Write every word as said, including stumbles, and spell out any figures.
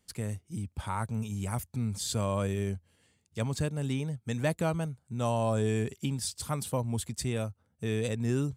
skal i parken i aften, så øh, jeg må tage den alene. Men hvad gør man, når øh, ens transfermusketerer øh, er nede